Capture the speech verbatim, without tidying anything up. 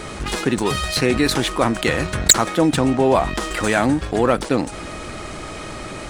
그리고 세계 소식과 함께 각종 정보와 교양, 오락 등